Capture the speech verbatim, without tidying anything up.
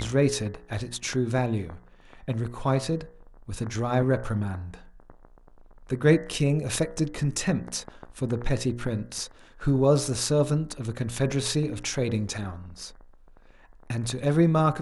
is rated at its true value, and requited with a dry reprimand. The great king affected contempt for the petty prince, who was the servant of a confederacy of trading towns, and to every mark